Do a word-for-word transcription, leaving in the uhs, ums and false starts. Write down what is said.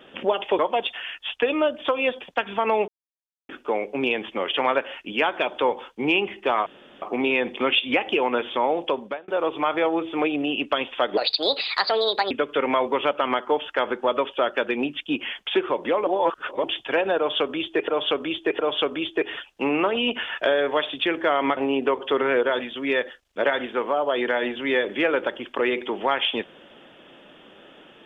łatwo robić z tym, co jest tak zwaną miękką umiejętnością, ale jaka to miękka umiejętność, jakie one są, to będę rozmawiał z moimi i Państwa gośćmi, a są nimi pani doktor Małgorzata Makowska, wykładowca akademicki, psychobiolog, trener osobisty, osobisty, osobisty, no i e, właścicielka pani doktor realizuje, realizowała i realizuje wiele takich projektów właśnie